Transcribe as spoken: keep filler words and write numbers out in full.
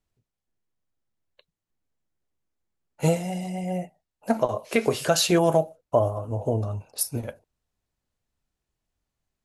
へえ、なんか結構東ヨーロッパの方なんですね。